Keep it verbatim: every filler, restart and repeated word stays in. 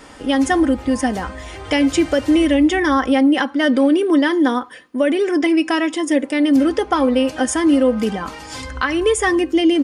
यांचा मृत्यू झाला. त्यांची पत्नी रंजना यांनी आपल्या दोन्ही मुलांना वडील हृदयविकाराच्या झटक्याने मृत पावले असा निरोप दिला. आईने सांगितलेली